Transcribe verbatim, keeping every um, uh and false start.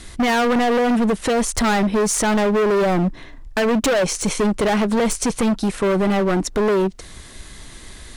Now, when I learned for the first time whose son I really am, I rejoice to think that I have less to thank you for than I once believed.